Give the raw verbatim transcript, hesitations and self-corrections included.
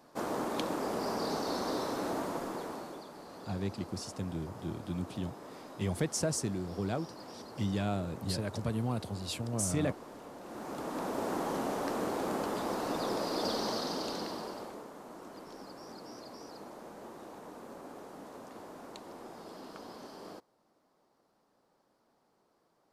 avec l'écosystème de, de, de nos clients. Et en fait, ça, c'est le rollout. Et il y a, il y a... C'est l'accompagnement à la transition. C'est euh... la...